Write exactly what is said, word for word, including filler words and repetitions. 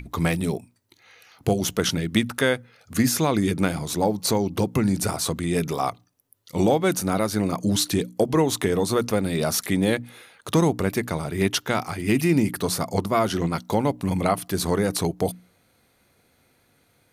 kmeňu. Po úspešnej bitke vyslali jedného z lovcov doplniť zásoby jedla. Lovec narazil na ústie obrovskej rozvetvenej jaskyne, ktorou pretekala riečka a jediný, kto sa odvážil na konopnom rafte s horiacou pochou,